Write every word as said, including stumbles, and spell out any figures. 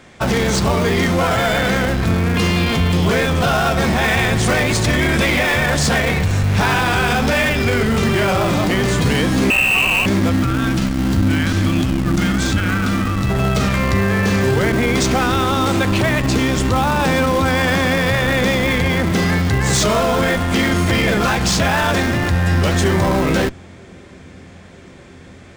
His holy word, with loving hands raised to the air, say hallelujah. It's written in the Bible that the Lord will sound when he's come to catch his bride away. So if you feel like shouting, but you won't let